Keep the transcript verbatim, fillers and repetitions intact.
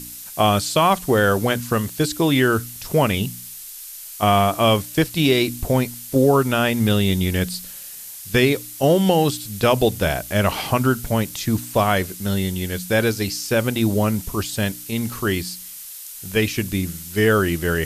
Uh, software went from fiscal year twenty uh, of fifty-eight point four nine million units. They almost doubled that at one hundred point two five million units. That is a seventy-one percent increase. They should be very, very